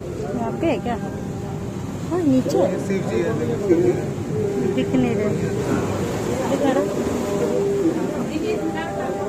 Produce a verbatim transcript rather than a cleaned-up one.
यहाँ पे है क्या? हाँ नीचे दिख नहीं रहे।